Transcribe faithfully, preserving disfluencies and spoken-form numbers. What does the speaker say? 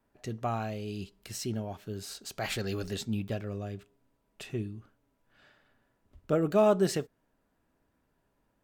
by casino offers, especially with this new Dead or Alive two. But regardless, if